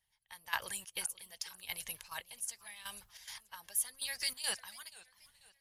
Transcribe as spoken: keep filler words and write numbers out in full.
And that link is in the Tell Me Anything Pod Instagram. Um, but send me your good news. I want to